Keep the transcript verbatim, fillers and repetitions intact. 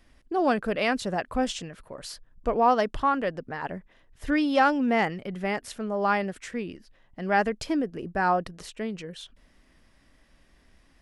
No one could answer that question, of course, but while they pondered the matter, three young men advanced from the line of trees, and rather timidly bowed to the strangers.